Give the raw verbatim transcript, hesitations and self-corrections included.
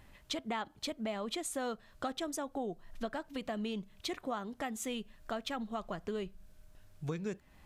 Chất đạm, chất béo, chất xơ có trong rau củ và các vitamin, chất khoáng, canxi có trong hoa quả tươi. Với người